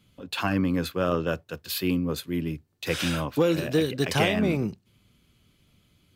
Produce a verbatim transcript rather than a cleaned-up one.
timing as well, that, that the scene was really taking off. Well, the, uh, the timing